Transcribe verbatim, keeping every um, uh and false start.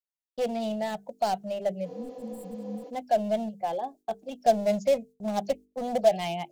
कि नहीं मैं आपको पाप नहीं लगने दूँगी। अपना कंगन निकाला, अपनी कंगन से वहाँ पे कुंड बनाया।